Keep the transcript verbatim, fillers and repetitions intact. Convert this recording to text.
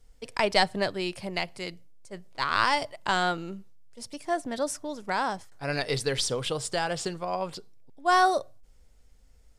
like I definitely connected to that. Um, just because middle school's rough. I don't know. Is there social status involved? Well,